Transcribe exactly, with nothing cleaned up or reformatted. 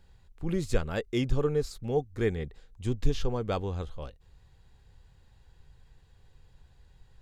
police জানায়, এই ধরনের স্মোক গ্রেনেড যুদ্ধের সময় ব্যবহার হয়